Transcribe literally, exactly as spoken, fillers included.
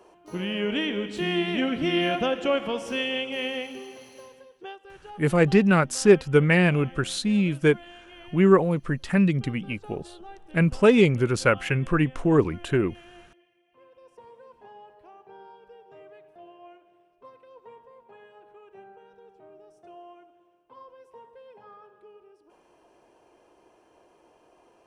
You hear the joyful singing. If I did not sit, the man would perceive that we were only pretending to be equals, and playing the deception pretty poorly, too.